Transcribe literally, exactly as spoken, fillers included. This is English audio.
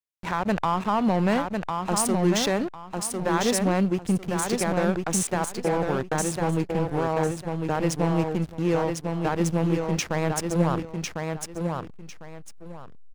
have an aha moment, have an aha a solution, moment, a solution, that is when we can piece together a step forward. That is when we can grow. That is when we can heal. That is when we can transform.